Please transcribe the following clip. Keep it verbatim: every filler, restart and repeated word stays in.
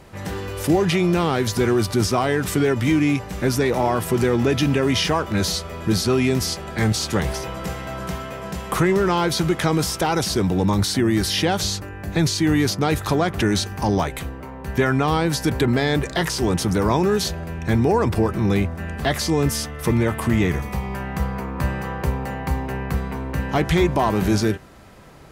Forging knives that are as desired for their beauty as they are for their legendary sharpness, resilience, and strength. Kramer knives have become a status symbol among serious chefs and serious knife collectors alike. They're knives that demand excellence of their owners, and more importantly, excellence from their creator. I paid Bob a visit